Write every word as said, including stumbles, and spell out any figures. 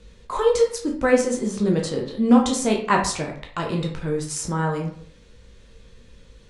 Acquaintance with braces is limited, not to say abstract, I interposed, smiling.